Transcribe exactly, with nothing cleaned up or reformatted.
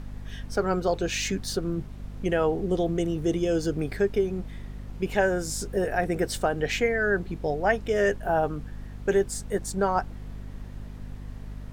Sometimes I'll just shoot some, you know, little mini videos of me cooking because I think it's fun to share and people like it. Um, but it's it's not